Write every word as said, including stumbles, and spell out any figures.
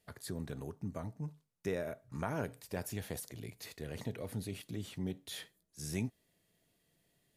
Aktion der Notenbanken. Der Markt, der hat sich ja festgelegt. Der rechnet offensichtlich mit sinkenden